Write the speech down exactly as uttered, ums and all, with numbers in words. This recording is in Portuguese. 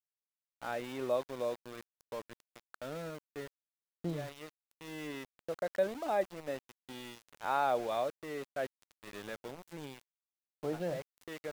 Aí logo, logo eles descobrem que tem câncer. Sim. E aí a gente fica com aquela imagem, né? De que, ah, o Walter, tadinho, ele é bonzinho. Pois é. Até que chega